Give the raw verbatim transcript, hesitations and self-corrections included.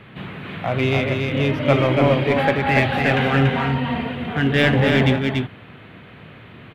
और ये ये इसका लोगो आप देख सकते हैं एक्सेल वन हंड्रेड है।